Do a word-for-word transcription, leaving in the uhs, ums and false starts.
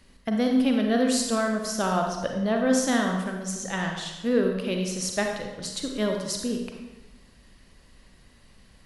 And then came another storm of sobs, but never a sound from Missus Ashe, who, Katy suspected, was too ill to speak.